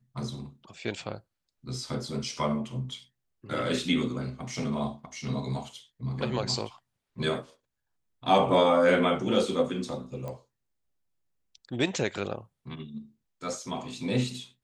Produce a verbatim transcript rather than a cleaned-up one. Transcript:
Also Auf jeden Fall. das ist halt so entspannt und Mhm. äh, ich liebe Grillen. Hab schon immer, hab schon immer gemacht, immer Ich gerne mag es auch. gemacht. Ja, aber äh, mein Bruder ist sogar Wintergriller. Wintergriller. Hm, Das mache ich nicht.